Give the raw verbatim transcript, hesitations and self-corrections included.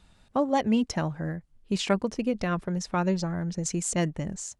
"Oh, let me tell her." He struggled to get down from his father's arms as he said this.